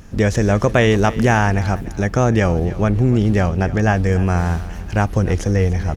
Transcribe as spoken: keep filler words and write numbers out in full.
เดี๋ยวเสร็จแล้วก็ไปรับยานะครับแล้วก็เดี๋ยววันพรุ่งนี้เดี๋ยวนัดเวลาเดิมมารับผลเอ็กซเรย์นะครับ